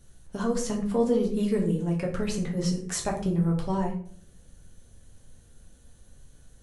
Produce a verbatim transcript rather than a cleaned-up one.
The host unfolded it eagerly, like a person who is expecting a reply.